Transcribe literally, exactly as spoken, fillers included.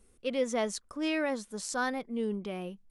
It is as clear as the sun at noonday.